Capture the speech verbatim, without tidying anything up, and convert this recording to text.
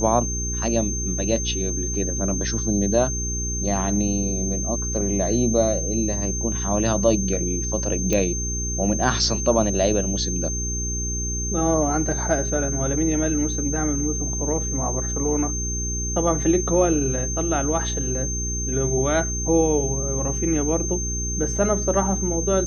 طبعا حاجه ما جاتش قبل كده. فانا بشوف ان ده يعني من اكتر اللعيبه اللي هيكون حواليها ضجه الفتره الجايه، ومن احسن طبعا اللعيبه الموسم ده. اه عندك حق فعلا، هو لامين يامال الموسم ده عامل موسم خرافي مع برشلونة. طبعا فليك هو اللي طلع الوحش اللي اللي جواه، هو ورافينيا برضه. بس انا بصراحة في موضوع